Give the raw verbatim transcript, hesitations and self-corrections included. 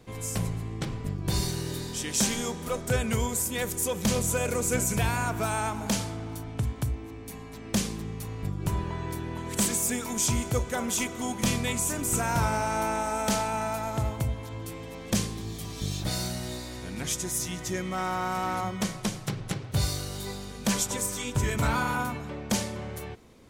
Že žiju pro ten úsměv, co v noze rozeznávám. Chci si užít okamžiku, kdy nejsem sám. Naštěstí tě mám, naštěstí tě mám.